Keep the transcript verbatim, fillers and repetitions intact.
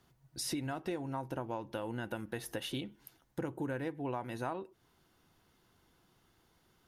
Si no té una altra volta una tempesta així, procuraré volar més alt